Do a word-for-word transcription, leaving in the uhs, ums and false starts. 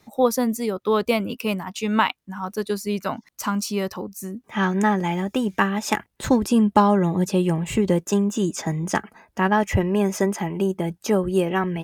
或甚至有多的店你可以拿去卖，然后这就是一种长期的投资。好，那来到第八项，促进包容而且永续的经济成长，达到全面生产力的就业，让每